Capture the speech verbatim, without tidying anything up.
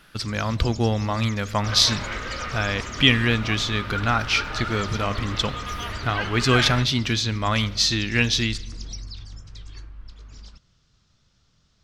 怎么样透过盲饮的方式来辨认就是 Grenache 这个葡萄品种。那我一直会相信，就是盲饮是认识一